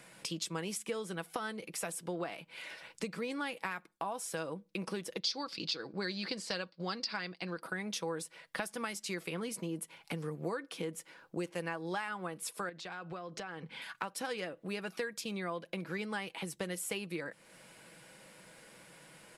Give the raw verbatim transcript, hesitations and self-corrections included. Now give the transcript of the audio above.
Teach money skills in a fun, accessible way. The Greenlight app also includes a chore feature where you can set up one-time and recurring chores customized to your family's needs and reward kids with an allowance for a job well done. I'll tell you, we have a thirteen-year-old and Greenlight has been a savior.